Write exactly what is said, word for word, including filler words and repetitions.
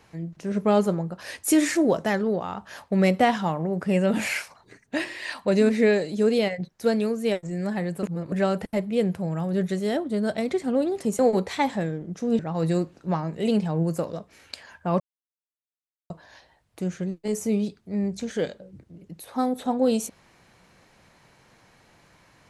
嗯，就是不知道怎么搞。其实是我带路啊，我没带好路，可以这么说。我就是有点钻牛子眼睛了，还是怎么，不知道太变通，然后我就直接，我觉得，哎，这条路应该可行，我太很注意，然后我就往另一条路走了。就是类似于，嗯，就是穿穿过一些。